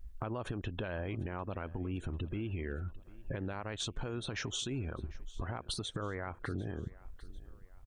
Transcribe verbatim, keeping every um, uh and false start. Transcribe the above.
I love him today, now that I believe him to be here, and that I suppose I shall see him, perhaps this very afternoon.